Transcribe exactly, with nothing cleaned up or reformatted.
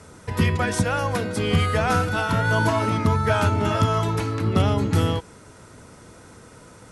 Que paixão antiga, não morre nunca não.